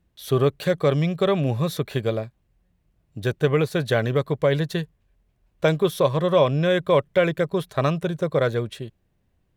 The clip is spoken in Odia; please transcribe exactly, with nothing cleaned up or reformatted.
ସୁରକ୍ଷାକର୍ମୀଙ୍କର ମୁହଁ ଶୁଖିଗଲା, ଯେତେବେଳେ ସେ ଜାଣିବାକୁ ପାଇଲେ ଯେ ତାଙ୍କୁ ସହରର ଅନ୍ୟ ଏକ ଅଟ୍ଟାଳିକାକୁ ସ୍ଥାନାନ୍ତରିତ କରାଯାଉଛି।